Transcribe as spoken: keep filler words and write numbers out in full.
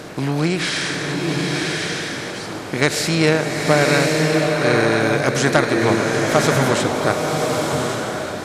Luís Garcia para uh, apresentar o diploma. Faça favor, senhor deputado.